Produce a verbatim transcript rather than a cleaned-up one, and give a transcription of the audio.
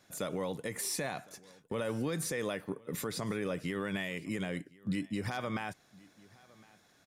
that world, except what I would say, like for somebody like you, Renee, you know, you, you have a master